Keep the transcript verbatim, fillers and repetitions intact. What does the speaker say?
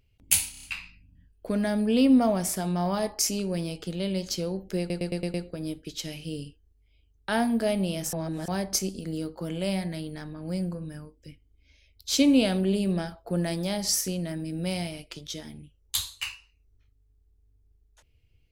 Kuna mlima wa samawati wenye kilele cheupe kwenye picha hii. Anga ni ya samawati iliyokolea na ina mawingu meupe. Chini ya mlima kuna nyasi na mimea ya kijani.